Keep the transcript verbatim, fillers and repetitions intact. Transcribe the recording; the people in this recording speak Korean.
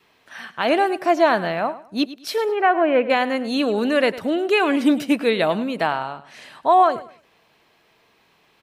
아이러닉하지 않아요? 입춘이라고 얘기하는 이 오늘의 동계올림픽을 엽니다. 어,